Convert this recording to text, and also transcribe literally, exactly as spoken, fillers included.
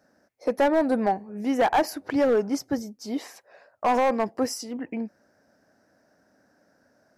Cet amendement vise à assouplir le dispositif en rendant possible une